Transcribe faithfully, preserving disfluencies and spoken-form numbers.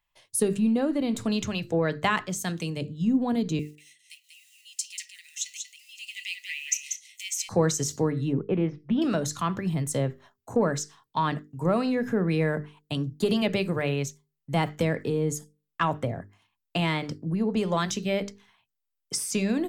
So if you know that in twenty twenty-four, that is something that you want to do, you need to get a promotion, you need to get a big raise, this course is for you. It is the most comprehensive course on growing your career and getting a big raise that there is out there. And we will be launching it soon.